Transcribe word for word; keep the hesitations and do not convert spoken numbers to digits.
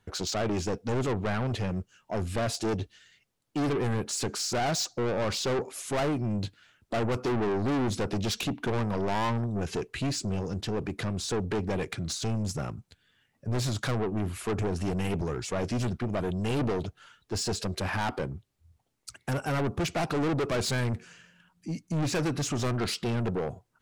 society is that those around him are vested either in its success or are so frightened by what they will lose that they just keep going along with it piecemeal until it becomes so big that it consumes them. And this is kind of what we refer to as the enablers, right? These are the people that enabled the system to happen. And, and I would push back a little bit by saying, you said that this was understandable.